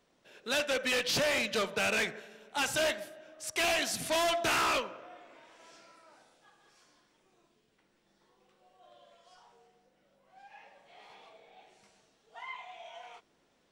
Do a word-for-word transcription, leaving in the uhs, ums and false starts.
Let there be a change of direction. I said, scales fall down.